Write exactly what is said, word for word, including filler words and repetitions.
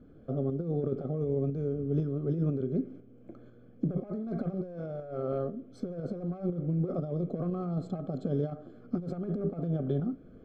அங்கே வந்து ஒரு தகவல்கள் வந்து வெளியில் வெளியில் வந்திருக்கு. இப்போ பார்த்திங்கன்னா கடந்த சில சில மாதங்களுக்கு முன்பு, அதாவது கொரோனா ஸ்டார்ட் ஆச்சா இல்லையா, அந்த சமயத்தில் பார்த்திங்க அப்படின்னா